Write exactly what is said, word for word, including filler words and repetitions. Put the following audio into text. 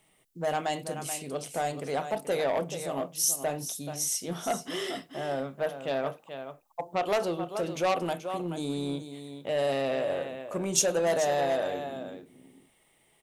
Veramente ho difficoltà in cri a parte che oggi sono stanchissima, ehm, perché ho parlato tutto il giorno e quindi, ehm, comincio ad avere